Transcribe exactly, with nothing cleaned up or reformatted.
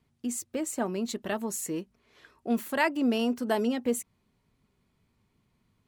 especialmente para você, um fragmento da minha pesquisa.